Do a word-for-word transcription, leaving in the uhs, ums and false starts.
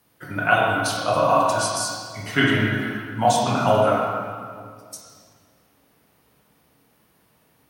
written albums for other artists, including Mossman Alder,